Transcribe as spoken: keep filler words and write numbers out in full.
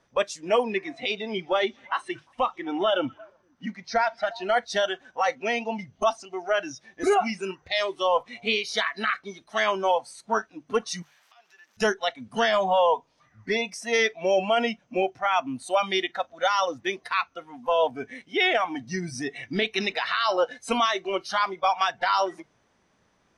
But you know niggas hate anyway. I say fucking and let them. You can try touching our cheddar like we ain't gonna be busting Berettas and squeezing them pounds off, headshot knocking your crown off, squirting, put you under the dirt like a groundhog. Big said, more money, more problems. So I made a couple dollars, then copped the revolver. Yeah, I'ma use it. Make a nigga holler. Somebody gonna try me about my dollars.